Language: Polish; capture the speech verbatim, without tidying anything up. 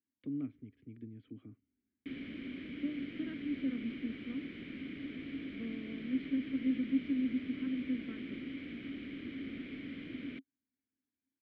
To nas nikt nigdy nie słucha. Bo teraz mi się robi smutno, bo myślę sobie, że bycie niewysłuchanym to jest bardzo.